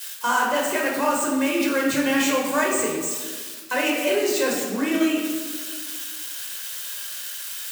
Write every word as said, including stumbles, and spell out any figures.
Uh, that's going to cause some major international crises. I mean, it is just really